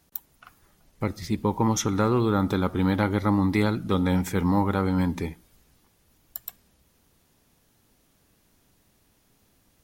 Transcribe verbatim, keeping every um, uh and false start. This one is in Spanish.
Participó como soldado durante la Primera Guerra Mundial, donde enfermó gravemente.